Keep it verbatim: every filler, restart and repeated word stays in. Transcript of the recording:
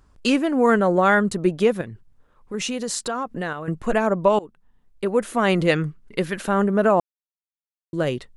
Even were an alarm to be given, were she to stop now and put out a boat, it would find him, if it found him at all, late.